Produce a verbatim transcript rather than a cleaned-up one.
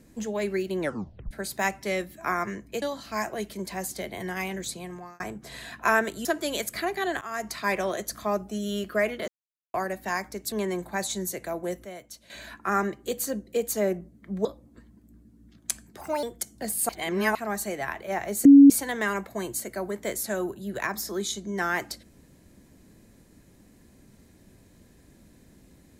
enjoy reading your perspective. Um, it's still hotly contested, and I understand why. Um, you, something, it's kind of got an odd title. It's called The Graded Artifact. It's and then questions that go with it. Um, it's a, it's a point aside. Now, how do I say that? Yeah, it's a decent amount of points that go with it, so you absolutely should not